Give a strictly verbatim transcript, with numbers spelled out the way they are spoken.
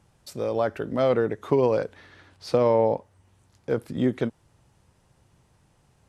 the electric motor to cool it. So if you can